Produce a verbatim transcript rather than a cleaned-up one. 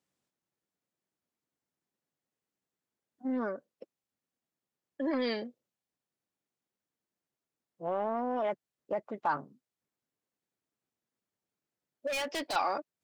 うん。うん。ええや、やってたん？え、やってた？